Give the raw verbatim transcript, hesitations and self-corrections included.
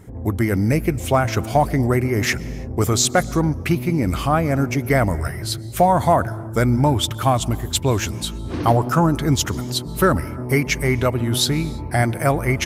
would be a naked flash of Hawking radiation with a spectrum peaking in high-energy gamma rays, far harder than most cosmic explosions. Our current instruments, Fermi, H A W C, and L H